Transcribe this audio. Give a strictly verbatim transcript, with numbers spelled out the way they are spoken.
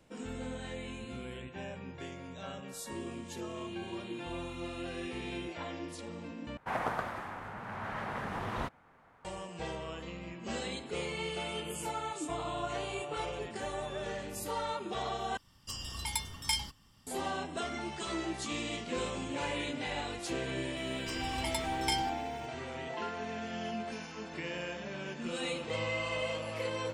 người, người đem bình an xuống cho muôn loài. Người tin xóa mọi bất công, xóa mọi xóa bất công chỉ đường ngay nẻo trên. Người đến cứu kẻ người đến cứu